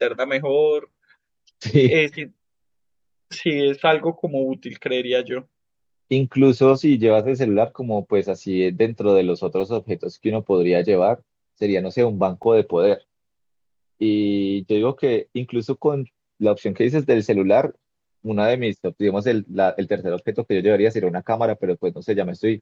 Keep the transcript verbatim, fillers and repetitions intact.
interna mejor. Sí. Eh, sí, sí, es algo como útil, creería yo. Incluso si llevas el celular como pues así dentro de los otros objetos que uno podría llevar, sería, no sé, un banco de poder. Y yo digo que incluso con la opción que dices del celular, una de mis, digamos, el, la- el tercer objeto que yo llevaría sería una cámara, pero pues no sé, ya me estoy